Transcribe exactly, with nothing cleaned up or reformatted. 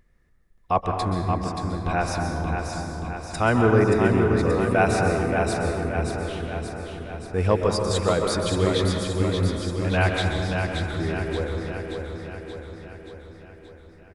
Opportunities, opportunity, passing, passing, passing. Time-related idioms are a fascinating aspect. They help us describe situations, situations, and actions in a creative way.